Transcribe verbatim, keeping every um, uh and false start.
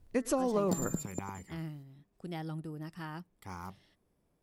It's all over ใช้ได้ครับคุณแอนลองดูนะคะครับ